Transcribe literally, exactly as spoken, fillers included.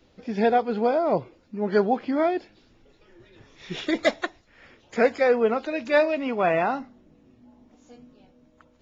His head up as well. You want to go Wookiee Road? Yeah. Coco, we're not going to go anywhere.